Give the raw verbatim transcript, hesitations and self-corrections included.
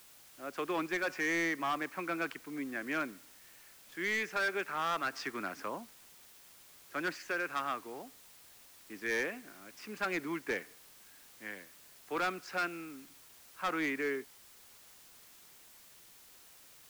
저도 언제가 제 마음에 평강과 기쁨이 있냐면 주일 사역을 다 마치고 나서 저녁 식사를 다 하고 이제 침상에 누울 때, 예, 보람찬 하루의 일을